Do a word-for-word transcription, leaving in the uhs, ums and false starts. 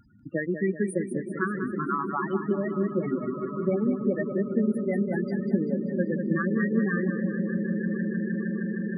thirty-three percent of time on our body care weekend. Then get a fifteen percent bunch of tools for just nine ninety-nine.